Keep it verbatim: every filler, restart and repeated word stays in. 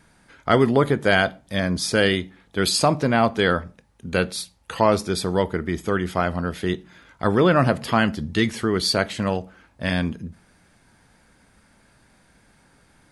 I would look at that and say there's something out there that's caused this Oroka to be thirty-five hundred feet. I really don't have time to dig through a sectional and